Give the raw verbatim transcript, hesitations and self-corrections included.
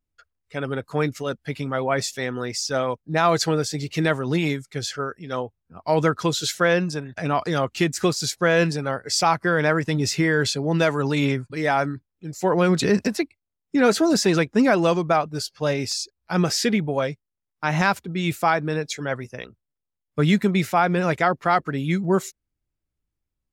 kind of in a coin flip, picking my wife's family. So now it's one of those things you can never leave because her, you know, all their closest friends and, and all, you know, kids' closest friends and our soccer and everything is here. So we'll never leave. But yeah, I'm in Fort Wayne, which it, it's, a, you know, it's one of those things, like the thing I love about this place, I'm a city boy. I have to be five minutes from everything, but you can be five minutes, like our property, you we're